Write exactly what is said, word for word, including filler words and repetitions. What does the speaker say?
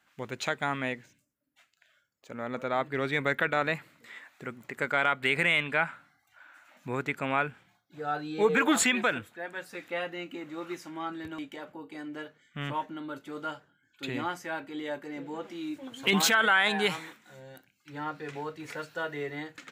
बहुत अच्छा काम है। चलो अल्लाह ताला आपकी रोज़ी में बरकत डाले। तो टिक्काकार आप देख रहे हैं इनका, बहुत ही कमाल यार, ये और बिल्कुल सिंपल। सब्सक्राइबर से कह दें कि जो भी सामान लेना हो कैपको के अंदर शॉप नंबर चौदह, तो यहाँ से आके लिया करें। बहुत ही इंशाल्लाह आएंगे, यहाँ पे बहुत ही सस्ता दे रहे हैं।